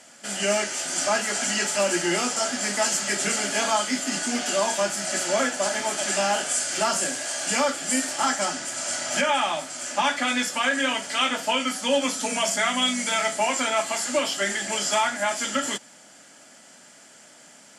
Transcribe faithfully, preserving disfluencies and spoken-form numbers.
Jörg, ich weiß nicht, ob du mich jetzt gerade gehört hast mit dem ganzen Getümmel, der war richtig gut drauf, hat sich gefreut, war emotional klasse. Jörg mit Hakan. Ja, Hakan ist bei mir und gerade voll des Lobes. Thomas Hermann, der Reporter, der fast überschwänglich, muss ich sagen, herzlichen Glückwunsch.